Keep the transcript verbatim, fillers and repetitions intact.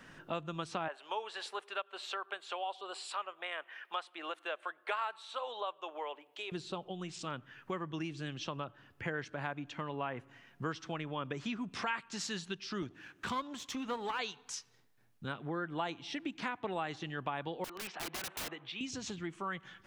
of the Messiah. As Moses lifted up the serpent, so also the Son of Man must be lifted up. For God so loved the world, he gave his only Son. Whoever believes in him shall not perish but have eternal life. Verse twenty-one, but he who practices the truth comes to the light. That word light should be capitalized in your Bible, or at least identify that Jesus is referring